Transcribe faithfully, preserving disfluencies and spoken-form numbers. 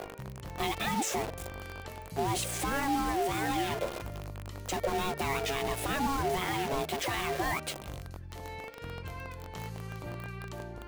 The answer was far more valuable to Commander Alexander, far more valuable to try and hurt